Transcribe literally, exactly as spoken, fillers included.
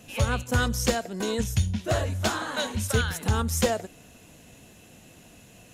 Five times seven is thirty-five. Six times seven.